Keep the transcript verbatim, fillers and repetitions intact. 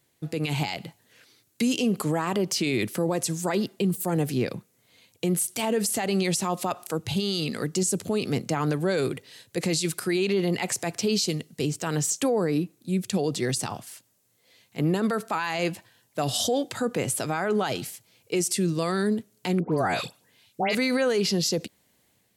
jumping ahead. Be in gratitude for what's right in front of you, instead of setting yourself up for pain or disappointment down the road because you've created an expectation based on a story you've told yourself. And number five, the whole purpose of our life is to learn and grow. Every relationship